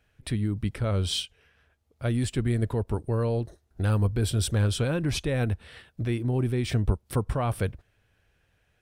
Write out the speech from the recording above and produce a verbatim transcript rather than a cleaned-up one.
to you because I used to be in the corporate world. Now I'm a businessman, so I understand the motivation for profit.